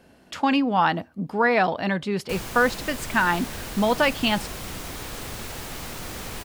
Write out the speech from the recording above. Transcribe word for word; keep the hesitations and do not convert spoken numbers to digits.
twenty-one, Grail introduced a first-of-its-kind multi-cancer